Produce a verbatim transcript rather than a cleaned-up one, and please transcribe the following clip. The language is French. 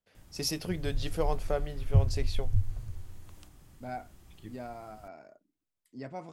C'est ces trucs de différentes familles, différentes sections. Bah, il y a, il y a pas